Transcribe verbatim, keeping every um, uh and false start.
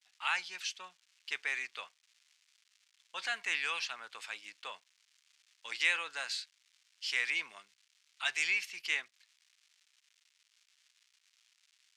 άγευστο και περιττό. Όταν τελειώσαμε το φαγητό, ο γέροντας Χερίμων αντιλήφθηκε